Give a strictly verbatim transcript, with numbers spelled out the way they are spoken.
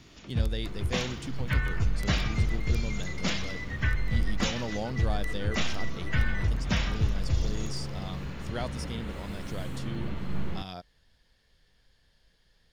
you know, they, they failed a two-point conversion, so it's losing a little bit of momentum, but you, you go on a long drive there. Rashad Bateman, I think, some really nice plays um, throughout this game, but on that drive too. Uh,